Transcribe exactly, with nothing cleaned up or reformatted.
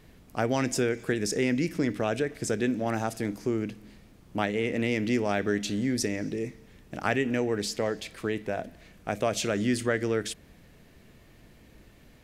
I wanted to create this A M D clean project because I didn't want to have to include my A an A M D library to use A M D. And I didn't know where to start to create that. I thought, should I use regular